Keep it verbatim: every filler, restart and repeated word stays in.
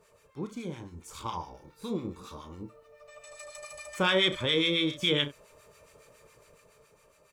不见草纵横，栽培见